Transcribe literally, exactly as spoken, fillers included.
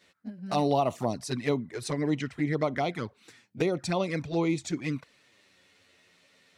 mm-hmm. on a lot of fronts. And so I'm going to read your tweet here about Geico. They are telling employees to in-